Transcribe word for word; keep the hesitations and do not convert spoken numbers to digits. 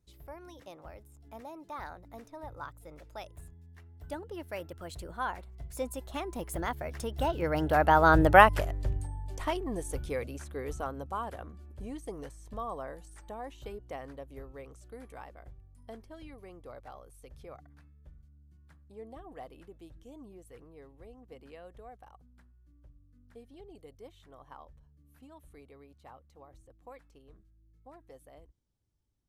firmly inwards and then down until it locks into place. Don't be afraid to push too hard, since it can take some effort to get your Ring doorbell on the bracket. Tighten the security screws on the bottom using the smaller, star-shaped end of your Ring screwdriver until your Ring doorbell is secure. You're now ready to begin using your Ring Video Doorbell. If you need additional help, feel free to reach out to our support team or visit